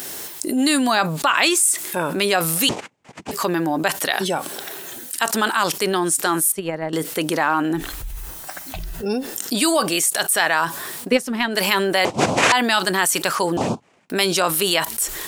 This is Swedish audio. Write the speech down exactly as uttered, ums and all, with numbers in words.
nu mår jag bajs, ja. men jag vet att jag kommer må bättre. Ja. Att man alltid någonstans ser det lite grann mm. yogiskt, att så här, det som händer händer, är med av den här situationen, men jag vet